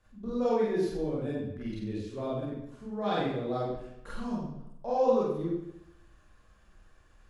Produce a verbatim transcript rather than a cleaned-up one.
blowing his horn and beating his drum and crying aloud, "Come, all of you,